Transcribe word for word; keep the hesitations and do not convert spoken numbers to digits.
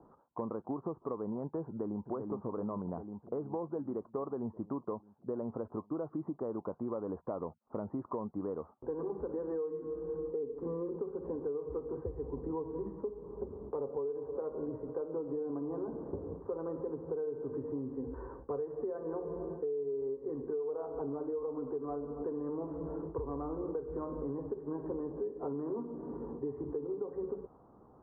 con recursos provenientes del impuesto sobre nómina. Es voz del director del Instituto de la Infraestructura Física Educativa del Estado, Francisco Ontiveros. Tenemos al día de hoy eh, quinientos ochenta y dos proyectos ejecutivos listos para poder estar licitando el día de mañana, solamente en espera de suficiencia. Para este año, eh, entre obra anual y obra multianual, tenemos programada una inversión en este primer semestre, al menos, de siete mil doscientos